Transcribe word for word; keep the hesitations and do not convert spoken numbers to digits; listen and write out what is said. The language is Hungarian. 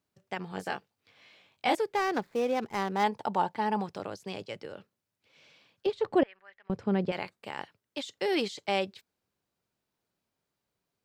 jöttem haza. Ezután a férjem elment a Balkánra motorozni egyedül. És akkor én voltam otthon a gyerekkel. És ő is egy